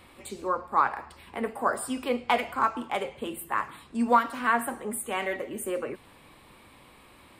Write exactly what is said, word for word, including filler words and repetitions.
to your product. And of course, you can edit, copy, edit, paste that. You want to have something standard that you say about your